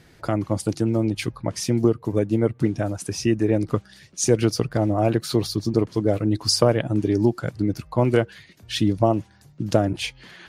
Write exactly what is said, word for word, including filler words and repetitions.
Кан, Константин Мелничук, Максим Бырку, Владимир Пынтя, Анастасия Деренко, Серджио Цуркану, Алекс Урсу, Tudor Plugaru, Nicu Soare, Andrei Luca, Dumitru Condrea și Ivan Danci.